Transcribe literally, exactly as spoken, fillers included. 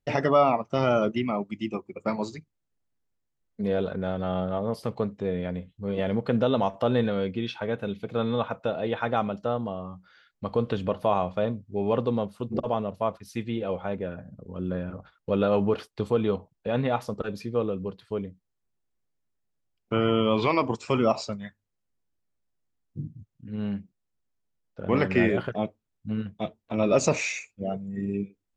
دي حاجه بقى عملتها قديمه او جديده وكده، فاهم قصدي؟ يا لا، انا انا أنا اصلا كنت يعني يعني ممكن ده اللي معطلني ان ما يجيليش حاجات. الفكره ان انا حتى اي حاجه عملتها ما ما كنتش برفعها، فاهم؟ وبرضه المفروض طبعا ارفعها في السي في او حاجه، ولا ولا بورتفوليو. يعني احسن طيب، السي في ولا البورتفوليو؟ أه، اظن البورتفوليو احسن يعني. امم بقول لك تمام يعني ايه، اخر. انا امم أنا للاسف يعني